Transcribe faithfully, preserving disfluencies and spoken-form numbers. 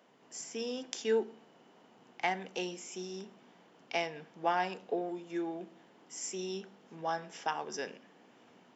C Q M A C and Y O U C one thousand